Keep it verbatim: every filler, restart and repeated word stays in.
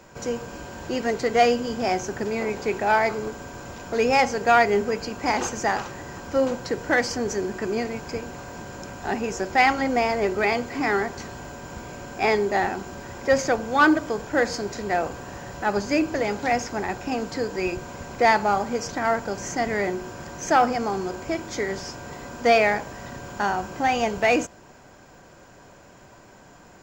Even today he has a community garden. Well, he has a garden in which he passes out food to persons in the community. Uh, he's a family man, a grandparent, and uh, just a wonderful person to know. I was deeply impressed when I came to the Diboll Historical Center and saw him on the pictures there uh, playing bass.